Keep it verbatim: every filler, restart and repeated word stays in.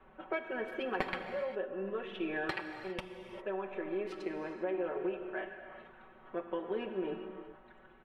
Bread's going to seem like a little bit mushier than what you're used to with regular wheat bread. But believe me,